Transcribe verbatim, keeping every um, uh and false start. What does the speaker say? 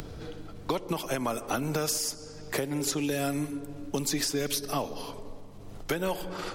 Gott noch einmal anders kennenzulernen und sich selbst auch. Wenn auch